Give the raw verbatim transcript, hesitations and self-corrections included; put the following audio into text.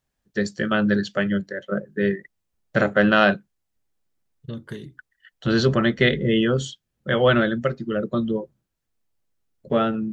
de este man del español, de, Ra- de- de Rafael Nadal. Ok. Entonces se supone que ellos, eh, bueno, él en particular, cuando,